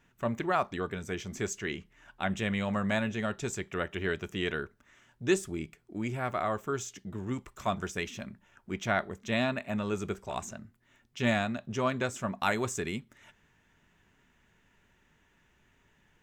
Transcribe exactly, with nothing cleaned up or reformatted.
from throughout the organization's history. I'm Jamie Omer, Managing Artistic Director here at the theater. This week, we have our first group conversation. We chat with Jan and Elizabeth Clausen. Jan joined us from Iowa City.